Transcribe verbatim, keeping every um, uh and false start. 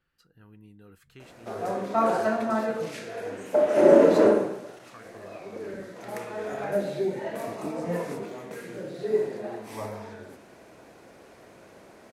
And we need notification.